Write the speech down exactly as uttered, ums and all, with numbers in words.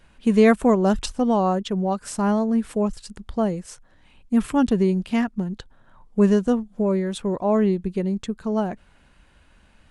He therefore left the lodge and walked silently forth to the place, in front of the encampment, whither the warriors were already beginning to collect.